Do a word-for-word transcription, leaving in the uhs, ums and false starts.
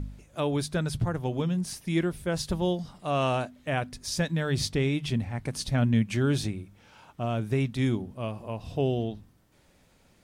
uh, was done as part of a women's theater festival uh, at Centenary Stage in Hackettstown, New Jersey. Uh, they do a, a whole